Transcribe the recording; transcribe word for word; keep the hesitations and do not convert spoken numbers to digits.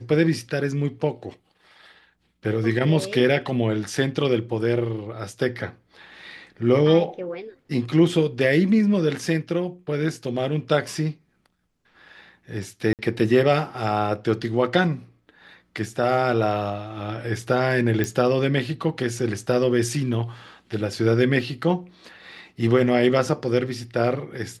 puede visitar es muy poco, pero Ok. digamos que era como el centro del poder azteca. Ay, Luego, qué bueno. incluso de ahí mismo del centro, puedes tomar un taxi, este, que te lleva a Teotihuacán, que está, a la, está en el Estado de México, que es el estado vecino de la Ciudad de México. Y bueno, ahí vas a poder visitar, este,